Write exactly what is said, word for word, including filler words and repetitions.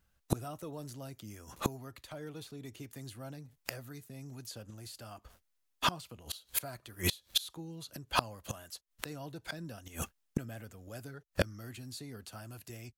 Without the ones like you, who work tirelessly to keep things running, everything would suddenly stop. Hospitals, factories, schools, and power plants, they all depend on you. No matter the weather, emergency, or time of day,